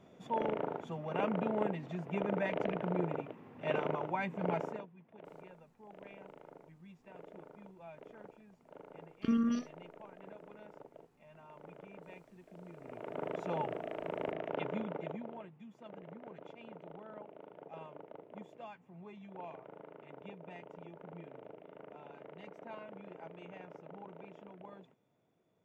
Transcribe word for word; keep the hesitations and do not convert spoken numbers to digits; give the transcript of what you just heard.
household. So what I'm doing is just giving back to the community. And uh, my wife and myself, we put together a program. We reached out to a few uh, churches in the area, and they partnered up with us, and uh, we gave back to the community. So if you if you want to do something, if you want to change the world, um, you start from where you are and give back to your community. Uh, next time, you, I may have some motivational words.